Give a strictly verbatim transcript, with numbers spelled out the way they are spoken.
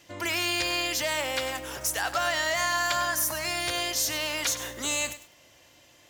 Ближе, с тобой я слышишь, никто